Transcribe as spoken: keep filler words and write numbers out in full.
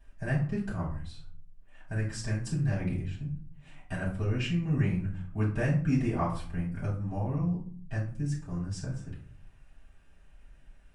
an active commerce, an extensive navigation, and a flourishing marine would then be the offspring of moral and physical necessity.